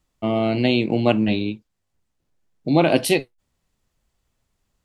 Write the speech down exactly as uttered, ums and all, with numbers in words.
अ, नहीं, उमर नहीं। उमर अच्छे।